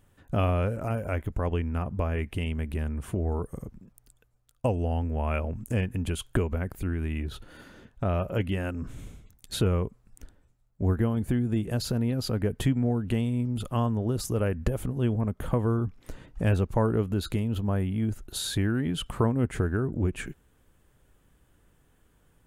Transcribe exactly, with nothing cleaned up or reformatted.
Uh, I, I could probably not buy a game again for a long while and, and just go back through these uh, again. So we're going through the S N E S. I've got two more games on the list that I definitely want to cover as a part of this Games of My Youth series. Chrono Trigger, which